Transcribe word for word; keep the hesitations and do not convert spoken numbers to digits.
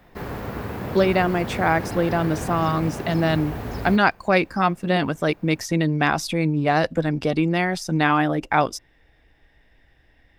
lay down my tracks, lay down the songs, and then I'm not quite confident with like mixing and mastering yet, but I'm getting there. So now I like out